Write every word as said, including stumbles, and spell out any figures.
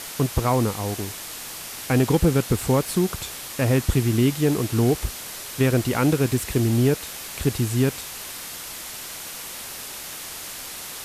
und braune Augen. Eine Gruppe wird bevorzugt, erhält Privilegien und Lob, während die andere diskriminiert, kritisiert